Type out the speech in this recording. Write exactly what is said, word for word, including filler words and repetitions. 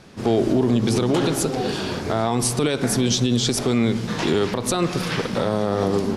По уровню безработицы он составляет на сегодняшний день шесть целых пять десятых процента.